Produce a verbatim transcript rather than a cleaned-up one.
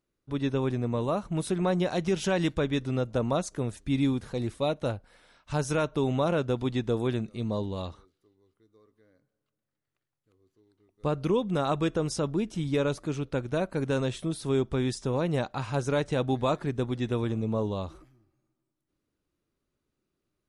будет доволен им Аллах, мусульмане одержали победу над Дамаском в период халифата Хазрата Умара, да будет доволен им Аллах. Подробно об этом событии я расскажу тогда, когда начну свое повествование о Хазрате Абу Бакре, да будет доволен им Аллах.